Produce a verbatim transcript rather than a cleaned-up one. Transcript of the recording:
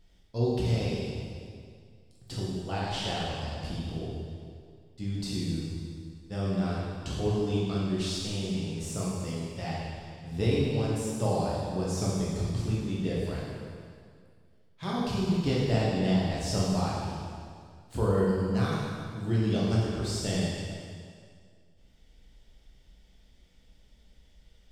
okay to lash out at people due to them not totally understanding something that they once thought was something completely different. How can you get that mad at somebody for not really one hundred percent